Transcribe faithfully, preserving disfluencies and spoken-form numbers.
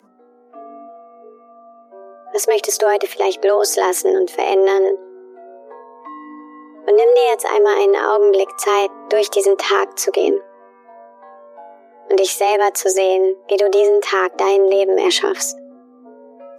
Was möchtest du heute vielleicht loslassen und verändern? Und nimm dir jetzt einmal einen Augenblick Zeit, durch diesen Tag zu gehen und dich selber zu sehen, wie du diesen Tag dein Leben erschaffst.